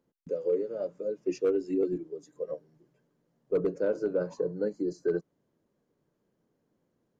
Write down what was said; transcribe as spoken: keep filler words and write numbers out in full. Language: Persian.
دقایق اول فشار زیادی رو بازیکنامون بود و به طرز وحشتناکی استرس